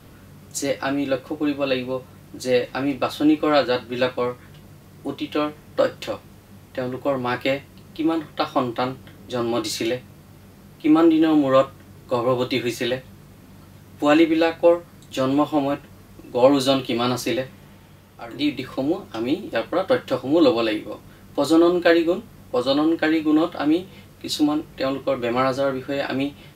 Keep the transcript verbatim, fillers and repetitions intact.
যে আমি লক্ষ্য কৰিব লাগিব যে আমি বাছনি কৰা জাতবিলাকৰ অতীতৰ তথ্য তেওঁলোকৰ মাকে কিমানটা সন্তান জন্ম দিছিলে কিমান দিনৰ মূৰত গৰ্ভৱতী হৈছিলে পোৱালিবিলাকৰ জন্ম সময়ত গড় ওজন কিমান আছিলে আৰু এই দিশসমূহ আমি ইয়াৰ পৰা তথ্যসমূহ ল'ব লাগিব প্ৰজননকাৰী গুণ প্ৰজননকাৰী গুণত আমি কিছুমান তেওঁলোকৰ বেমাৰ আজাৰৰ বিষয়ে আমি